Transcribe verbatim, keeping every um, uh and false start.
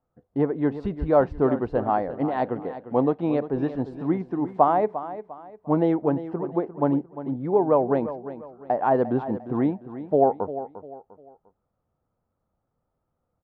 You have, your C T R is thirty percent higher in aggregate. When looking at positions three through five, when they when th when when a U R L ranks at either position three, four, or